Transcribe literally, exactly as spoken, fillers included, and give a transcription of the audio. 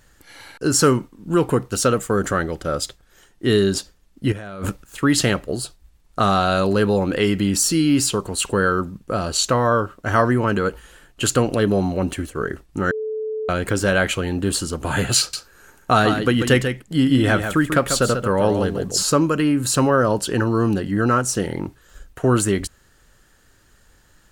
So real quick, the setup for a triangle test is you have three samples, uh, label them A, B, C, circle, square, uh, star, however you want to do it. Just don't label them one, two, three, right? Because uh, that actually induces a bias. Uh, uh, but you but take, you, take you, you, you have, have three, three cups, cups set up, they're all labeled. labeled. Somebody somewhere else in a room that you're not seeing pours the exact